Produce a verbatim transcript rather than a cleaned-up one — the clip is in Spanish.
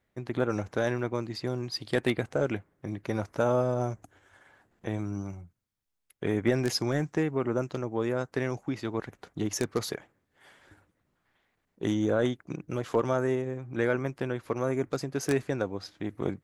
gente, claro, no está en una condición psiquiátrica estable, en el que no estaba em, eh, bien de su mente y por lo tanto no podía tener un juicio correcto. Y ahí se procede. Y ahí no hay forma de, legalmente no hay forma de que el paciente se defienda, pues, y, pues,